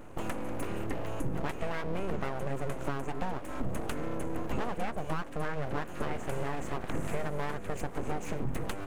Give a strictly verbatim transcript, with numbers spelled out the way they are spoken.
What do I mean by removing the closet door? Well, if you have a locked door on your workplace and you always have a computer monitor as a position,